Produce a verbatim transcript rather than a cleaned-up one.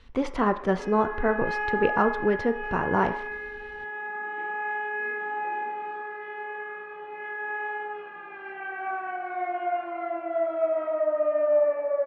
This type does not purpose to be outwitted by life.